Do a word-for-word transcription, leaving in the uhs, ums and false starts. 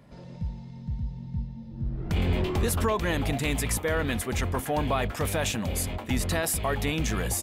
This program contains experiments which are performed by professionals. These tests are dangerous.